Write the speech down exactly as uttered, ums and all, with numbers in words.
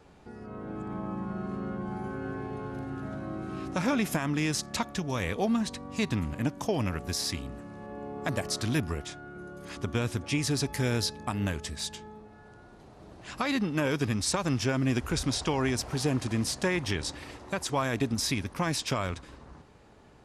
The Holy Family is tucked away, almost hidden in a corner of this scene. And that's deliberate. The birth of Jesus occurs unnoticed. I didn't know that in southern Germany the Christmas story is presented in stages. That's why I didn't see the Christ child.